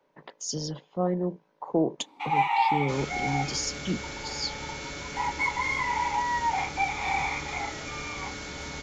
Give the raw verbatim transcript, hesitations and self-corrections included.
acts as a final court of appeal in disputes.